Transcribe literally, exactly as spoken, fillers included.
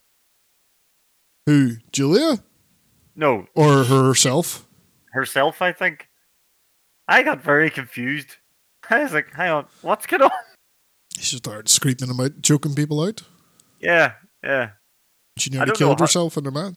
Who, Julia? No. Or herself? Herself, I think. I got very confused. I was like, hang on, what's going on? She started screaming about, choking people out. Yeah, yeah. She nearly killed herself in the match.